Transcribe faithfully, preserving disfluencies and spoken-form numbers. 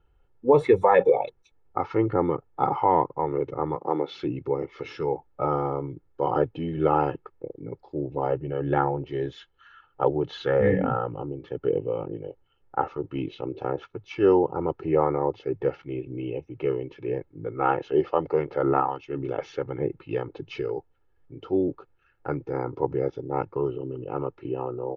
What's your vibe like? I think I'm a, at heart, I'm a, I'm a, I'm a city boy for sure. Um, but I do like, you know, cool vibe, you know, lounges. I would say, Mm, um, I'm into a bit of a, you know, Afrobeat sometimes for chill. I'm a piano, I would say definitely is me if we go into the the night. So if I'm going to a lounge, maybe like seven, eight p m to chill and talk, and then probably as the night goes on, maybe I'm a piano.